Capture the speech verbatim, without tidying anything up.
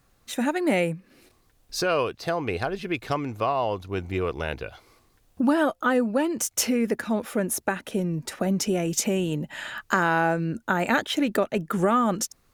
Thanks for having me. So, tell me, how did you become involved with View Atlanta? Well, I went to the conference back in twenty eighteen. Um, I actually got a grant